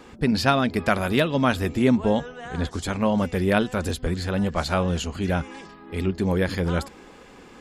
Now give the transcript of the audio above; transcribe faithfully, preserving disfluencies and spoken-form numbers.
pensaban que tardaría algo más de tiempo en escuchar nuevo material tras despedirse el año pasado de su gira El último viaje de las